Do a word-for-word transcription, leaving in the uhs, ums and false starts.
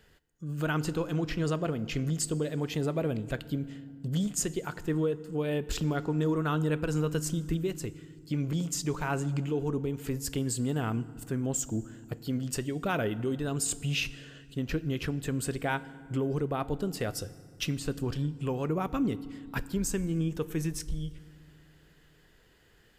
v rámci toho emočního zabarvení. Čím víc to bude emočně zabarvený, tak tím víc se ti aktivuje tvoje přímo jako neuronální reprezentace té věci. Tím víc dochází k dlouhodobým fyzickým změnám v tvém mozku a tím víc se ti ukládají. Dojde tam spíš k něčo, něčemu, čemu se říká dlouhodobá potenciace, čím se tvoří dlouhodobá paměť. A tím se mění to fyzický